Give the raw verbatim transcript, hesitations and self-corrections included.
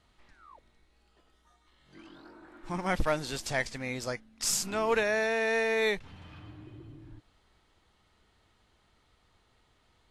One of my friends just texted me, he's like, snow day!